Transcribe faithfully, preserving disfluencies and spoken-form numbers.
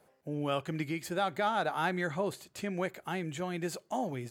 Welcome to Geeks Without God. I'm your host, Tim Wick. I am joined as always